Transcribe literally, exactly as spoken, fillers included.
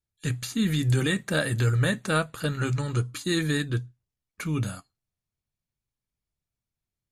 Les Pieve d'Oletta et d'Olmetta prennent le nom de Pieve de Tudda.